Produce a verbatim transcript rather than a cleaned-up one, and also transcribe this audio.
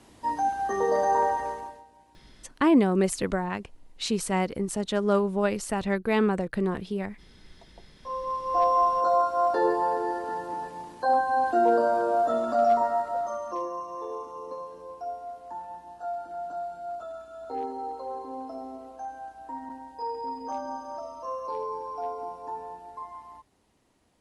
"I know, Mister Bragg," she said in such a low voice that her grandmother could not hear.